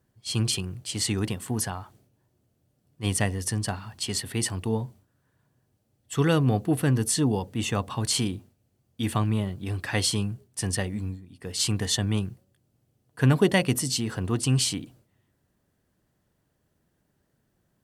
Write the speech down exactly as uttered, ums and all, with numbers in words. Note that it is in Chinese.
心情其实有点复杂，内在的挣扎其实非常多。除了某部分的自我必须要抛弃，一方面也很开心，正在孕育一个新的生命，可能会带给自己很多惊喜。